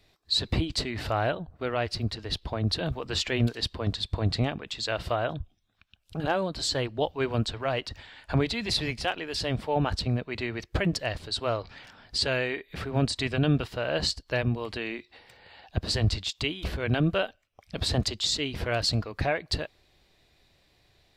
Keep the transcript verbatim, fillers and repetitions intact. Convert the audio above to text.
So P two file, we're writing to this pointer, what the stream that this pointer is pointing at, which is our file. And now we want to say what we want to write, and we do this with exactly the same formatting that we do with printf as well. So if we want to do the number first, then we'll do a percentage D for a number, a percentage C for our single character,